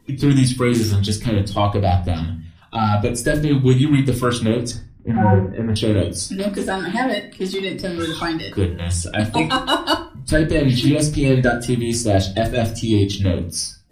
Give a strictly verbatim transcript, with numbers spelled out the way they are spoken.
through these phrases and just kind of talk about them. Uh, but Stephanie, will you read the first note in the, in the show notes? No, because I don't have it, because you didn't tell me where to find it. Goodness. I think type in gspn.tv slash ffth notes.